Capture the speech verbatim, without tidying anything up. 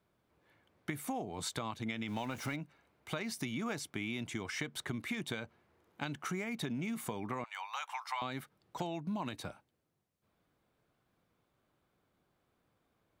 Before starting any monitoring, place the U S B into your ship's computer and create a new folder on your local drive called Monitor.